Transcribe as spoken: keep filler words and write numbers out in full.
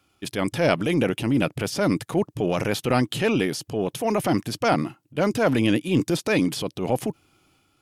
Just det, en tävling där du kan vinna ett presentkort på restaurang Kellys på tvåhundrafemtio spänn. Den tävlingen är inte stängd så att du har fort